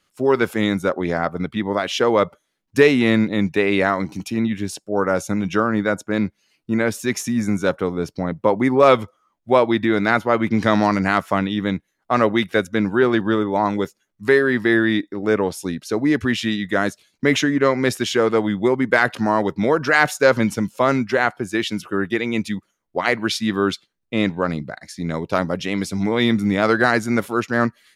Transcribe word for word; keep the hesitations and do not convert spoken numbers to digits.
for the fans that we have and the people that show up day in and day out and continue to support us in the journey that's been, you know, six seasons up till this point. But we love what we do, and that's why we can come on and have fun even on a week that's been really, really long with very, very little sleep. So we appreciate you guys. Make sure you don't miss the show, though. We will be back tomorrow with more draft stuff and some fun draft positions. We're getting into wide receivers and running backs. You know, we're talking about Jameson Williams and the other guys in the first round.